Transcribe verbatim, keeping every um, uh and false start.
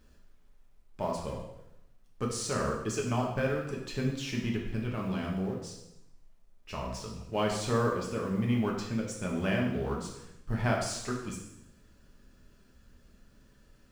Boswell. But, sir, is it not better that tenants should be dependent on landlords? Johnson. Why, sir, as there are many more tenants than landlords, perhaps strictly